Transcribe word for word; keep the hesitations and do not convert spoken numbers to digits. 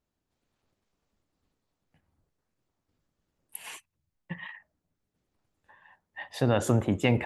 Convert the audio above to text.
是的，身体健